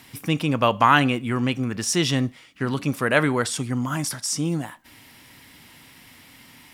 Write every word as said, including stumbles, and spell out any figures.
thinking about buying it, you're making the decision, you're looking for it everywhere, so your mind starts seeing that.